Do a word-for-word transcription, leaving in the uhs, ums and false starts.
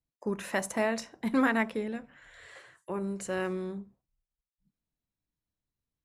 gut festhält in meiner Kehle und, ähm